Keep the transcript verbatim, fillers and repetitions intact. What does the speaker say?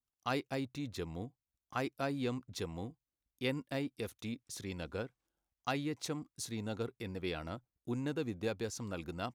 IIT Jammu, IIM Jammu, NIFT Srinagar, IHM Srinagar എന്നിവയാണ് ഉന്നത വിദ്യാഭ്യാസം നൽകുന്ന